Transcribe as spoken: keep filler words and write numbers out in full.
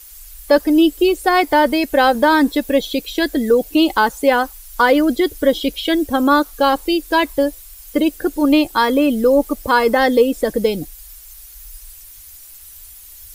तकनीकी सहायता दे प्रावधान च प्रशिक्षत लोकें आसेआ आयोजित प्रशिक्षण थमां काफी घट्ट त्रिक्खपुने आह्‌ले लोक फायदा लेई सकदे न।